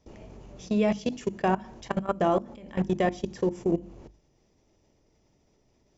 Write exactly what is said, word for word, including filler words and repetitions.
hiyashi chuka, chana dal, and agedashi tofu.